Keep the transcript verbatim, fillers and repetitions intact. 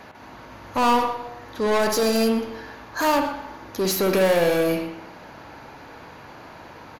어 두어진 합 뒷속에